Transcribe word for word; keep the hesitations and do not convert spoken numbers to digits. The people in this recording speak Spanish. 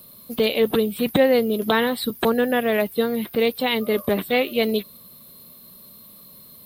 El principio del nirvana supone una relación estrecha entre el placer y el nirvana.